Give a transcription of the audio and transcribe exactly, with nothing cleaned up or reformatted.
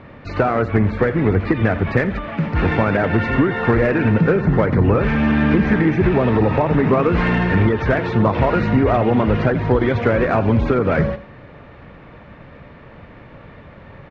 Star has been threatened with a kidnap attempt. To find out which group created an earthquake alert, introduce you to one of the Lobotomy Brothers and hear tracks from the hottest new album on the Take forty Australia album survey.